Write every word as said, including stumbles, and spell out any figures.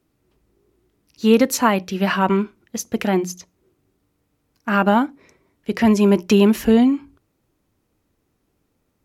Jede Zeit, die wir haben, ist begrenzt. Aber wir können sie mit dem füllen,